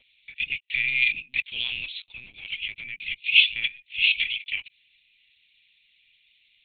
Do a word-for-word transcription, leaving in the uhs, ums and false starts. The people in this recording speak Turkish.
elektriğin depolanması konuları ya da ne bileyim fişle, fişle ilk yaptığım